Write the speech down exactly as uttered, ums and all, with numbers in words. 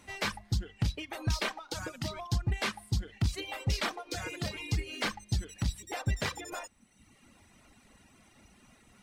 Even though I'm a bonus, she ain't even my main lady. See, I've been thinking my